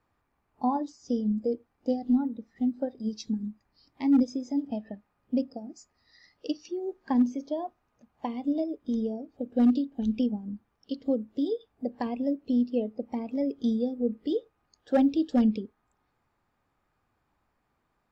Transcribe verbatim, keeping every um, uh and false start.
all same. They, they are not different for each month, and this is an error, because if you consider the parallel year for twenty twenty-one, it would be the parallel period, the parallel year would be twenty twenty.